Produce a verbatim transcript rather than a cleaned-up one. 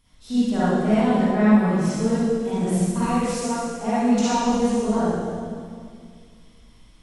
He fell dead on the ground where he stood, and the spider sucked every drop of his blood.